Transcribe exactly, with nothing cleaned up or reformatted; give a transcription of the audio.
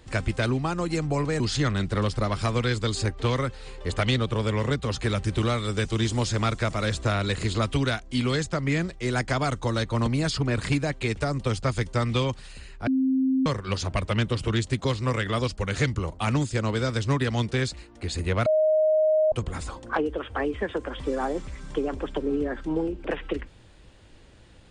Capital humano y envolver ilusión entre los trabajadores del sector es también otro de los retos que la titular de Turismo se marca para esta legislatura, y lo es también el acabar con la economía sumergida que tanto está afectando a los apartamentos turísticos no reglados, por ejemplo. Anuncia novedades Nuria Montes que se llevará a corto plazo. Hay otros países, otras ciudades que ya han puesto medidas muy restrictivas